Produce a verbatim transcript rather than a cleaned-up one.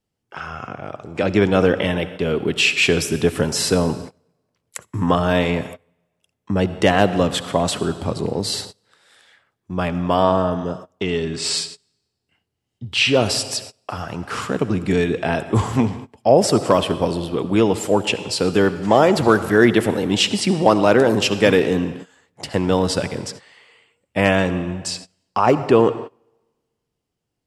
uh, I'll give another anecdote which shows the difference. So my my dad loves crossword puzzles. My mom is just uh, incredibly good at also crossword puzzles, but Wheel of Fortune. So their minds work very differently. I mean, she can see one letter and she'll get it in ten milliseconds. And I don't,